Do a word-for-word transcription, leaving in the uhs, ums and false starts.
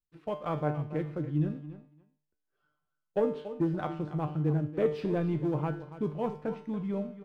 Fortarbeit und Geld verdienen und diesen Abschluss machen, der dann Bachelor-Niveau hat. Du brauchst kein Studium,